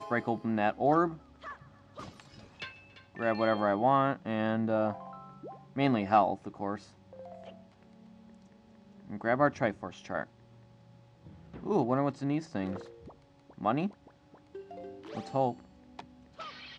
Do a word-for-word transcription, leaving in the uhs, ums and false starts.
break open that orb, grab whatever I want, and uh, mainly health, of course. And grab our Triforce chart. Ooh, wonder what's in these things. Money? Let's hope.